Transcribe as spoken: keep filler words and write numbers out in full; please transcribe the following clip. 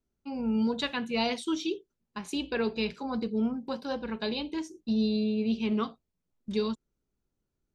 mucha cantidad de sushi, así, pero que es como tipo un puesto de perro calientes y dije, no, yo